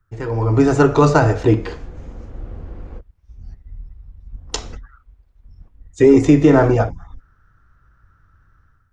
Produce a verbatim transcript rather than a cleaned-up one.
Viste, como que empieza a hacer cosas de freak. Sí, sí, tiene amiga.